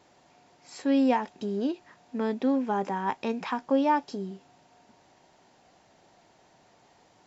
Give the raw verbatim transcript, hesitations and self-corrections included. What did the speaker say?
Sukiyaki, Medu Vada and Takoyaki